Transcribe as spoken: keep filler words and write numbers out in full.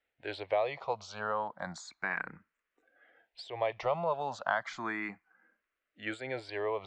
there's a value called zero and span. So my drum level is actually using a zero of